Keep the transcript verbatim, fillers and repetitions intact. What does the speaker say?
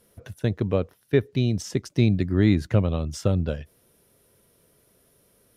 to think about fifteen, sixteen degrees coming on Sunday.